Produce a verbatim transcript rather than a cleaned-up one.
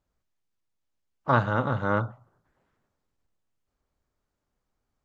อ่าฮะอ่าฮะ